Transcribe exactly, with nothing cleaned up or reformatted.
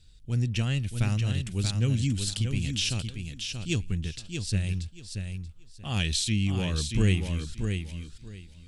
When the giant when found the giant that it was no use was keeping, no it shut, keeping it shut, he opened it, he opened saying, it, saying, "I see you I are a brave youth."